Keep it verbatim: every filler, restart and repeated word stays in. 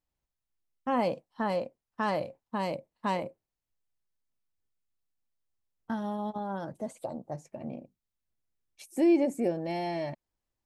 はい、はい、はい、はい、はい。ああ、確かに確かに。きついですよね。